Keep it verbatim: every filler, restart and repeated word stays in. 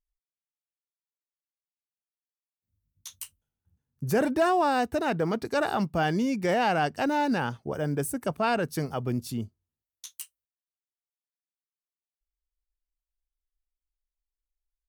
Jar dawa tana da matuƙar amfani ga yara ƙanana waɗanda suka fara cin abinci.